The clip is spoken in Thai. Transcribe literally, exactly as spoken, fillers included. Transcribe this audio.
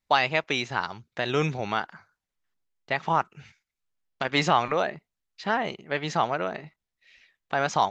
ไปแค่ปีสามแต่รุ่นผมอะแจ็คพอตไปปีสองด้วยใช่ไปปีสองมาด้วยไปมาสอง